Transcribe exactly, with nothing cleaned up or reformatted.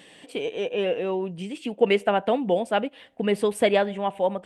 Eu, eu desisti. O começo tava tão bom, sabe? Começou o seriado de uma forma